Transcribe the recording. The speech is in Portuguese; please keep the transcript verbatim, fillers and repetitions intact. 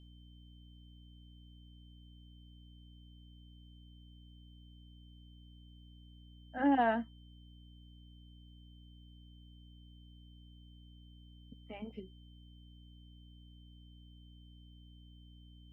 É, entendi.